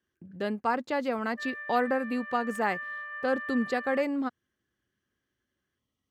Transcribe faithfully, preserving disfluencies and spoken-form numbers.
दनपारच्या जेवणाची ऑर्डर दिवपाक जाय तर तुमच्या कडेन म्हा